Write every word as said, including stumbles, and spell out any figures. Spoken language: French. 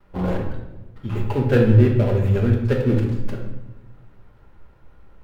Il est contaminé par le virus technolite.